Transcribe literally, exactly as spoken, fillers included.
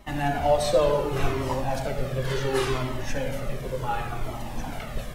And then also we have a little aspect of the visual we want to portray for people to buy.